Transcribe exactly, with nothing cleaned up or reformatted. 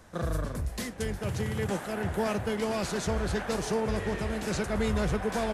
Intenta Chile buscar el cuarto y lo hace sobre el sector sur. Justamente ese camino es ocupado